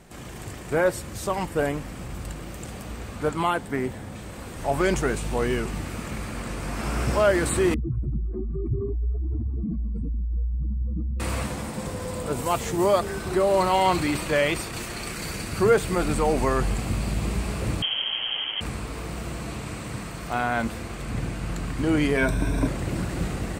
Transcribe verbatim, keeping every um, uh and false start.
there's something that might be of interest for you. Well, you see, there's much work going on these days. Christmas is over, and New Year